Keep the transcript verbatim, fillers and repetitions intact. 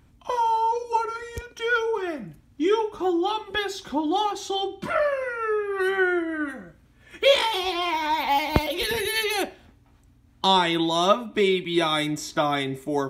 Oh, what are you doing? You Columbus Colossal Brrr! Yeah! I love Baby Einstein for